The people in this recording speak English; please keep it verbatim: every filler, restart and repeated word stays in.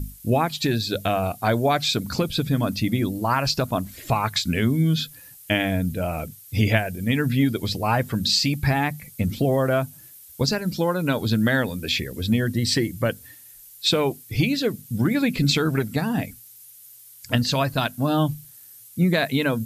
watched his. Uh, I watched some clips of him on T V. A lot of stuff on Fox News, and uh, he had an interview that was live from C PAC in Florida. Was that in Florida? No, it was in Maryland this year. It was near D C. But so he's a really conservative guy, and so I thought, well, you got you know.